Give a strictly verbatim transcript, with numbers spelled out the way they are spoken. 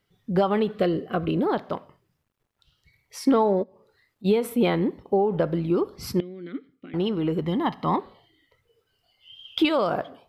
கவனித்தல் அப்படின்னு அர்த்தம். ஸ்னோ எஸ்என்ஓடபிள்யூ ஸ்னோனா பனி விழுகுதுன்னு அர்த்தம். க்யூர்